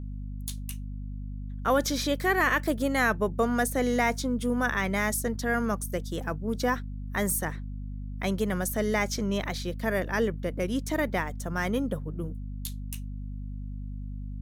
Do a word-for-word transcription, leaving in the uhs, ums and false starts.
A wace shekara aka gina babban masallacin Juma'a na Central Mosque da ke Abuja? Amsa: An gina masallacin ne a shekarar alif da ɗari tara da tamanin da hudu.